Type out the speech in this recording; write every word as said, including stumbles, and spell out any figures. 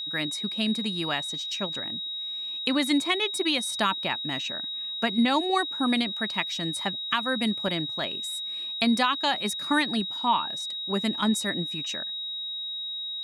immigrants who came to the U S as children. It was intended to be a stopgap measure, but no more permanent protections have ever been put in place, and DACA is currently paused with an uncertain future.